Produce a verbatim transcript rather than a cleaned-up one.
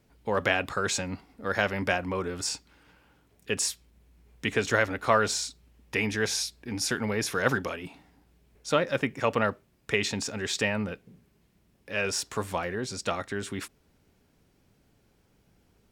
or a bad person or having bad motives. It's because driving a car is dangerous in certain ways for everybody. So I, I think helping our patients understand that as providers, as doctors, we